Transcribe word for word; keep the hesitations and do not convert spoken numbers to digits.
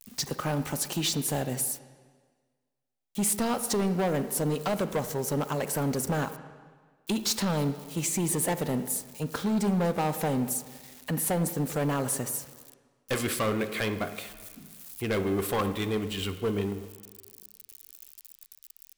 to the Crown Prosecution Service. He starts doing warrants on the other brothels on Alexander's map. Each time, he seizes evidence, including mobile phones, and sends them for analysis. Every phone that came back, you know, we were finding images of women